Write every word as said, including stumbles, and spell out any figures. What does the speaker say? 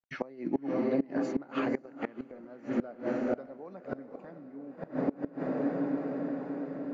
شويه يقولوا قدامي اسماء حاجات غريبه نازله، ده انا بقول لك من كام يوم